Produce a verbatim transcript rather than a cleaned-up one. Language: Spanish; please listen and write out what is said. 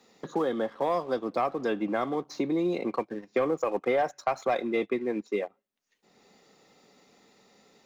Fue el mejor resultado del Dinamo Tbilisi en competiciones europeas tras la independencia.